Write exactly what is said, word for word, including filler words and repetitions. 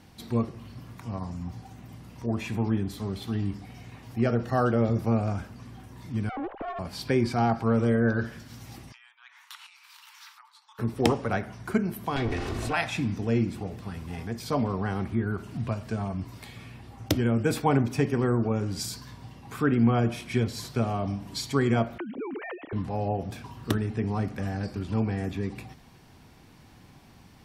This book, um, for Chivalry and Sorcery. The other part of, uh, you know, uh, space opera there. I was looking for it, but I couldn't find it. Flashing Blades role-playing game. It's somewhere around here, but um, you know, this one in particular was pretty much just um, straight up involved or anything like that. There's no magic.